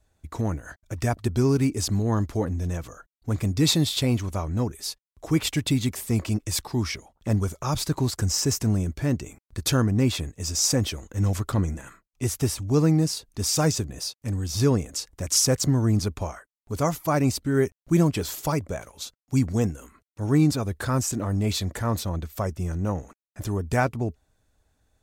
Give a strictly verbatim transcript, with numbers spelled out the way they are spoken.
Corner. Adaptability is more important than ever. When conditions change without notice, quick strategic thinking is crucial. And with obstacles consistently impending, determination is essential in overcoming them. It's this willingness, decisiveness, and resilience that sets Marines apart. With our fighting spirit, we don't just fight battles, we win them. Marines are the constant our nation counts on to fight the unknown. And through adaptable